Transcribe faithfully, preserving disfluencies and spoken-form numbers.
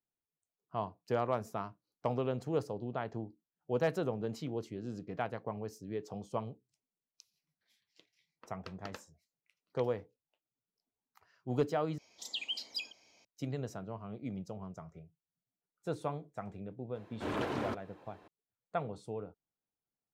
好、哦、就要乱杀，懂的人出了守株待兔。我在这种人气我取的日子给大家光辉十月，从双涨停开始，各位五个交易日，今天的散装行业、裕民、中航涨停，这双涨停的部分必须要来得快。但我说了，